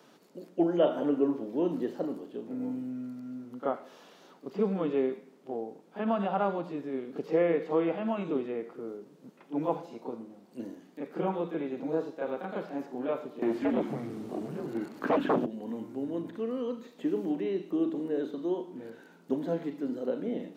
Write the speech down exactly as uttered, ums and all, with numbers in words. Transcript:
올라가는 걸 보고 이제 사는 거죠. 음, 그러니까 어떻게 보면 이제 뭐 할머니 할아버지들 그 제 저희 할머니도 이제 그 농가밭이 있거든요. 네. 그런 것들이 이제 농사 짓다가 땅값이 자연스럽게 올라왔을 때 수익을 보이는 거군요. 그렇죠. 보면은 보면 그 지금 우리 그 동네에서도 네. 농사를 짓던 사람이